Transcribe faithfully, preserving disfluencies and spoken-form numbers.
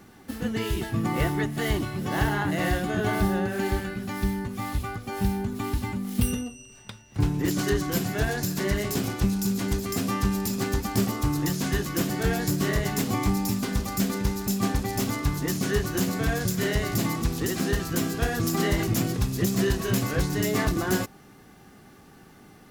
Believe everything that I ever heard. This is the first day. This is the first day. This is the first day. This is the first day. This is the first day of my